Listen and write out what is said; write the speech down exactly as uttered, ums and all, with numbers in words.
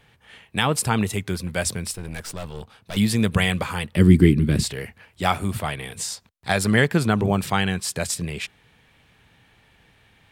Now it's time to take those investments to the next level by using the brand behind every great investor, Yahoo Finance. As America's number one finance destination,